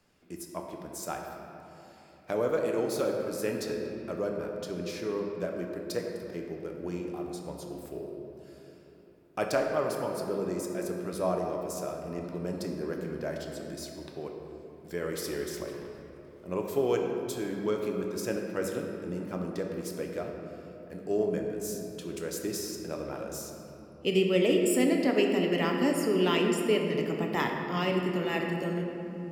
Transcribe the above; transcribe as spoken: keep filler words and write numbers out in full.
its occupants safe. However, it also presented a roadmap to ensure that we protect the people that we are responsible for. I take my responsibilities as a presiding officer in implementing the recommendations of this report very seriously. And I look forward to working with the Senate President and the incoming Deputy Speaker and all members to address this and other matters. இதேவேளை senate அவைத் தலைவராக சூ lines தேர்ந்தெடுக்கப்பட்டார். ஆயிரத்தி தொள்ளாயிரத்தி தொண்ணூற்றி